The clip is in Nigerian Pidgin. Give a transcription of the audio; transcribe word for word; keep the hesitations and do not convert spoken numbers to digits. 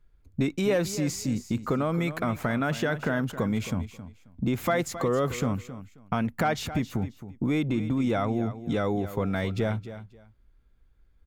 The E F C C, Economic and Financial Crimes Commission, dey fight corruption and catch people wey dey do yahoo yahoo for Naija.